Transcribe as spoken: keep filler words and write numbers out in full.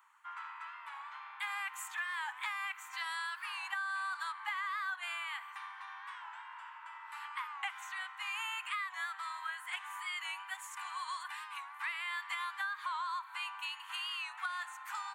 Extra, extra, read all about it. An extra big animal was exiting the school. He ran down the hall thinking he was cool.